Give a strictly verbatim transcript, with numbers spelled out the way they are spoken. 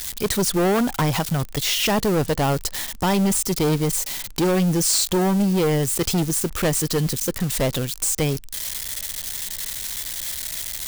It was worn, I have not the shadow of a doubt, by Mister Davis during the stormy years that he was the President of the Confederate States.